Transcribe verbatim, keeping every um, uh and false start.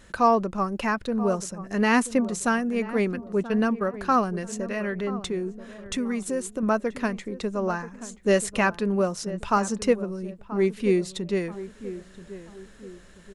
called upon Captain Wilson and asked him to sign the agreement which a number of colonists had entered into to resist the mother country to the last. This Captain Wilson positively refused to do.